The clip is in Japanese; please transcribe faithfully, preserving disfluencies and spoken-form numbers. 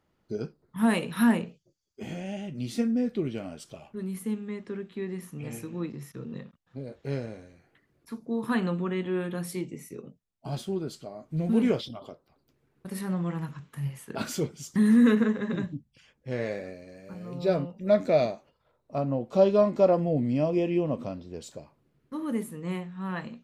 はい、はい。ええ、にせんメートルじゃないですか。にせんメートル級ですね。すごいですよね。ええ、ええ。そこ、はい、登れるらしいですよ。あ、そうですか。登りははい。しなかった。私は登らなかったです。あ、そうですか。あええ、じゃあ、の、なんか、あの、海岸からもう見上げるような感じですか。そうですね。はい。